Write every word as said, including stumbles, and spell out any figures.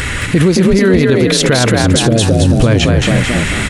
It was a period of extravagance rather than pleasure.